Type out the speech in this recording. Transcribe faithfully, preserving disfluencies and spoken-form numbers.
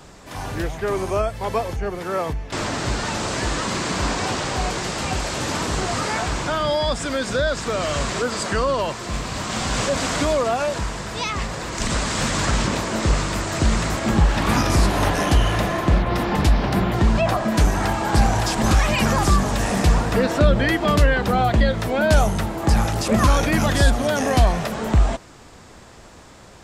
You're scrubbing the butt? My butt was scrubbing the ground. How awesome is this though? This is cool. This is cool, right? Yeah. It's so deep over here, bro. I can't swim. It's so deep I can't swim, bro.